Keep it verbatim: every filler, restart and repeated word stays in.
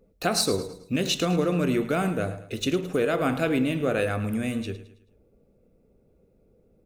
Taso n'ekitongore omuri Uganda ekirikuhwera abantu abaine endwara ya munywenje.